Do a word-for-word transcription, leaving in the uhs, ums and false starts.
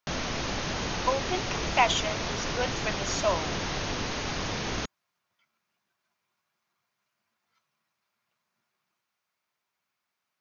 Open confession is good for the soul.